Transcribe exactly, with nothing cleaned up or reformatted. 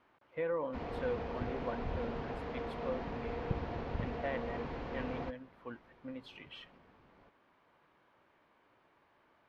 Heron served only one term as Pittsburgh mayor and had an uneventful administration.